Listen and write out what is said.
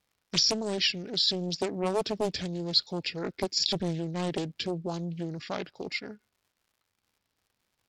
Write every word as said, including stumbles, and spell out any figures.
The simulation assumes that relatively tenuous culture gets to be united to one unified culture.